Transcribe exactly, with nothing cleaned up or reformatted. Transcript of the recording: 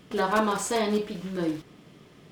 Il a ramassé un épi de meuille.